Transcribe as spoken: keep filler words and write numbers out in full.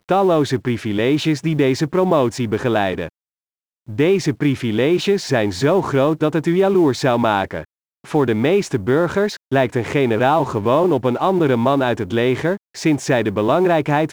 talloze privileges die deze promotie begeleiden. Deze privileges zijn zo groot dat het u jaloers zou maken. Voor de meeste burgers lijkt een generaal gewoon op een andere man uit het leger, sinds zij de belangrijkheid